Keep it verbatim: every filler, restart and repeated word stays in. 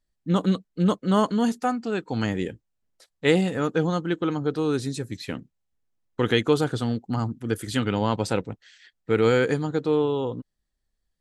No, no, no, no, no es tanto de comedia. Es, es una película más que todo de ciencia ficción. Porque hay cosas que son más de ficción que no van a pasar, pues. Pero es, es más que todo.